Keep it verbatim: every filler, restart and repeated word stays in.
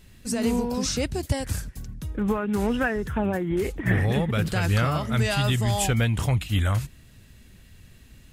Vous allez vous coucher peut-être ? Bah non, je vais aller travailler. Oh, bah très bien. Un petit avant... début de semaine tranquille, hein.